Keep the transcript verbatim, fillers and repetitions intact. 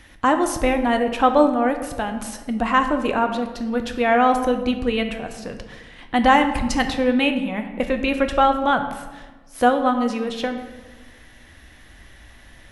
I will spare neither trouble nor expense in behalf of the object in which we are all so deeply interested, and I am content to remain here, if it be for twelve months, so long as you assure me.